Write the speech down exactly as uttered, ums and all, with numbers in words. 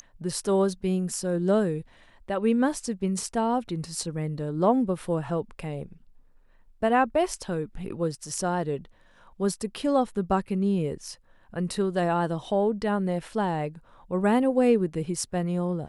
the stores being so low that we must have been starved into surrender long before help came. But our best hope, it was decided, was to kill off the buccaneers until they either hauled down their flag or ran away with the Hispaniola.